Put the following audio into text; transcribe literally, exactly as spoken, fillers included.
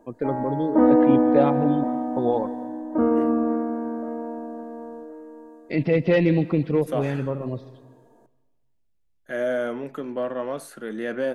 قلت لك برضو الاكل بتاعهم حوار. انت ايه تاني ممكن تروحه يعني صح. بره مصر؟ آه ممكن بره مصر اليابان.